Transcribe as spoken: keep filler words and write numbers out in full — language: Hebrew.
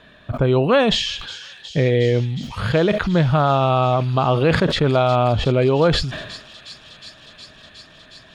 אתה יורש, חלק מהמערכת של היורש